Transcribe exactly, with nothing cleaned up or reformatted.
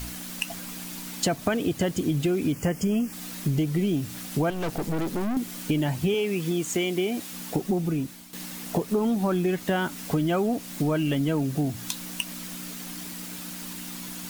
capanɗe tati e jowi e tati degree walla ko ɓuri ɗum ina heewi hiisende ko ɓuɓri ko ɗum hollirta ko nyawu walla nyawu ngu.